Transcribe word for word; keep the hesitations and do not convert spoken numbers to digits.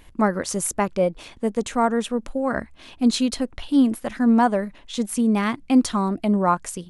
Margaret suspected that the Trotters were poor, and she took pains that her mother should see Nat and Tom and Roxy.